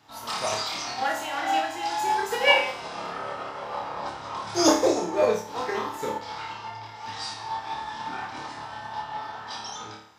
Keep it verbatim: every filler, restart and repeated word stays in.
I want to see, I want to see, I want to see, I want to see, I want to see. Ooh, that was fucking awesome.